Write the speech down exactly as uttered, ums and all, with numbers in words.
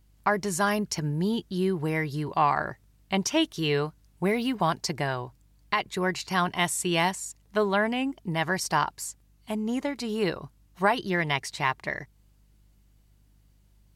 are designed to meet you where you are and take you where you want to go. At Georgetown S C S, the learning never stops, and neither do you. Write your next chapter.